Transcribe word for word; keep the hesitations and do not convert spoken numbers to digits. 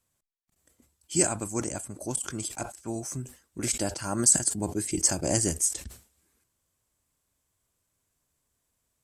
Hier aber wurde er vom Großkönig abberufen und durch Datames als Oberbefehlshaber ersetzt.